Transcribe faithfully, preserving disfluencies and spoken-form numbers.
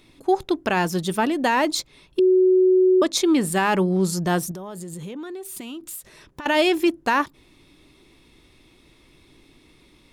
curto prazo de validade e otimizar o uso das doses remanescentes para evitar